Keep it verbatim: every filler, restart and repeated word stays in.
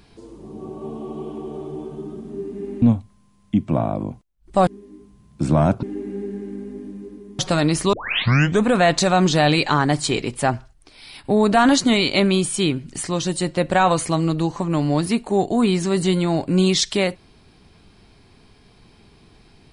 I plavo. Zlatno. Poštovani slušatelji, dobroveče vam želi Ana Ćirica. U današnjoj emisiji slušat ćete pravoslavnu duhovnu muziku u izvođenju Niške